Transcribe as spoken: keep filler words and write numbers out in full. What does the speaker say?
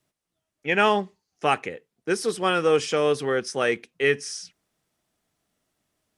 you know, fuck it. This was one of those shows where it's like, it's